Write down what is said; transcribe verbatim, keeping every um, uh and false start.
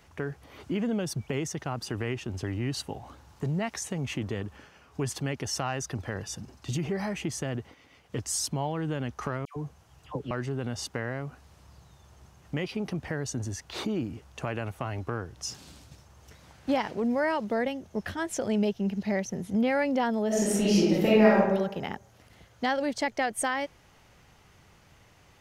Even the most basic observations are useful. The next thing she did was to make a size comparison. Did you hear how she said, it's smaller than a crow, larger than a sparrow? Making comparisons is key to identifying birds. Yeah, when we're out birding, we're constantly making comparisons, narrowing down the list of species to figure out what we're looking at. Now that we've checked outside,